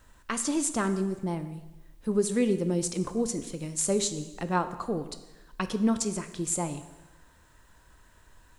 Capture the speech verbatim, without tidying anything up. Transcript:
As to his standing with Mary, who was really the most important figure socially about the court, I could not exactly say.